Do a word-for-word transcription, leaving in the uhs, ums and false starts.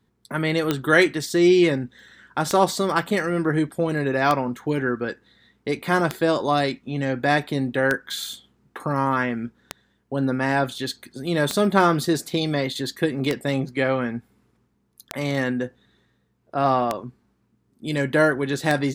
I mean, it was great to see, and I saw some, I can't remember who pointed it out on Twitter, but it kind of felt like, you know, back in Dirk's prime when the Mavs just, you know, sometimes his teammates just couldn't get things going. And, uh, you know, Dirk would just have these